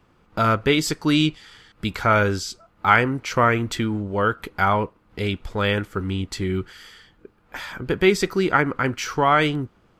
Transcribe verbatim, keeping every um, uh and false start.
Uh, basically, because I'm trying to work out a plan for me to... But basically, I'm I'm trying